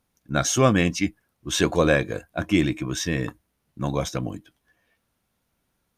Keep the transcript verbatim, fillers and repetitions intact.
na sua mente, o seu colega, aquele que você não gosta muito.